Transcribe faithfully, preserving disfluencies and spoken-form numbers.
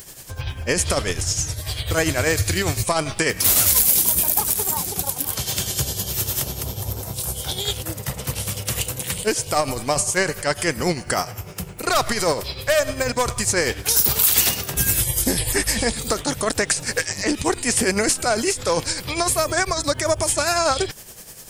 Esta vez reinaré triunfante. Estamos más cerca que nunca. ¡Rápido! ¡En el vórtice! Doctor Cortex, el vórtice no está listo. No sabemos lo que va a pasar.